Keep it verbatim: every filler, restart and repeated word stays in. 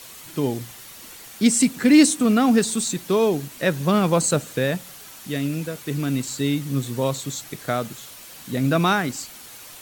E se Cristo não ressuscitou, é vã a vossa fé, e ainda permaneceis nos vossos pecados. E ainda mais,